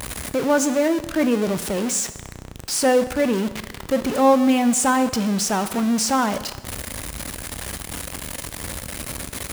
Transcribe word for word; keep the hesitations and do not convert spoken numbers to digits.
It was a very pretty little face, so pretty that the old man sighed to himself when he saw it.